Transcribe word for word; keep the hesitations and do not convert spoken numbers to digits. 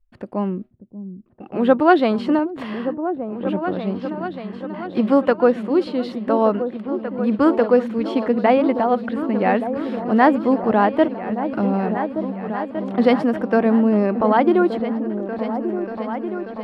в таком... Уже была женщина. Уже была женщина. Уже была женщина. И был такой случай, что... И был такой случай, когда я летала в Красноярск. У нас был куратор, э, женщина, с которой мы поладили очень.